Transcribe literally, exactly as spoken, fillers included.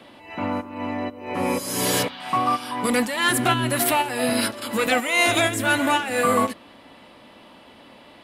When I dance by the fire, where the rivers run wild,